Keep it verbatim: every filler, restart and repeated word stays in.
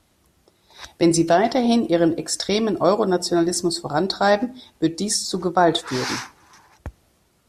Wenn Sie weiterhin Ihren extremen Euronationalismus vorantreiben, wird dies zu Gewalt führen.